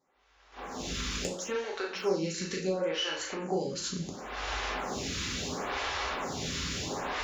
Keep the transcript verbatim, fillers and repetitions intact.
Почему ты, Джо, если ты говоришь женским голосом?